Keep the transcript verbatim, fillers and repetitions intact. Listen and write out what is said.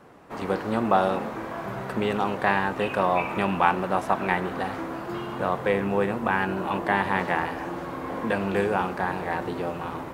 chỉ vật nhóm mà miền ông ca thế có nhóm bạn mà đào sập ngày như thế rồi bên môi nước bàn ông ca hai cả đừng lứa ông ca gà thì vô màu